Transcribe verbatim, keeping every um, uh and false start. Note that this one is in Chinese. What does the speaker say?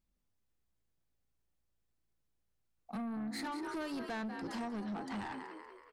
嗯，商科一般不太会淘汰。